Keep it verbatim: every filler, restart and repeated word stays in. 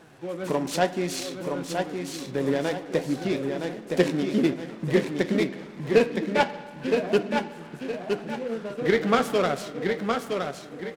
Κομψάκης, Κομψάκης, Δελιανάκη, τεχνική, τεχνική, τεχνική, τεχνική, Greek Masters, Greek Masters.